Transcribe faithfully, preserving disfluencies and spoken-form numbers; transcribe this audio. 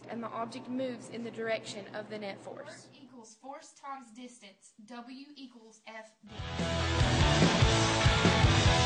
and the object moves in the direction of the net force. Work equals force times distance. W equals F D.